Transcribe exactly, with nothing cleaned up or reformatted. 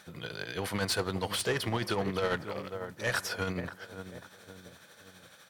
heel veel mensen hebben nog steeds moeite om daar echt hun